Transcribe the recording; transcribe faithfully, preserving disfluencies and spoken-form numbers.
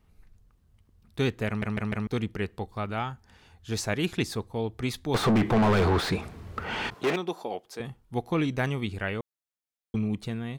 To je termín, ktorý predpokladá, že sa rýchly sokol prispôsobí pomalej husi. Jednoducho obce v okolí daňových rajov sú nútené